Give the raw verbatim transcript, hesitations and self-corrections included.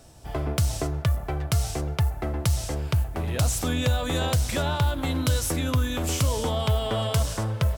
Я стояв як камінь, не схилив чола.